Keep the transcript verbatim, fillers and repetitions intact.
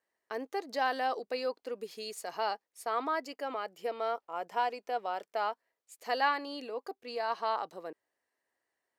अन्तर्जाल उपयोक्तृभिः सह सामाजिकमाध्यम आधारितवार्ता स्थलानि लोकप्रियाः अभवन्।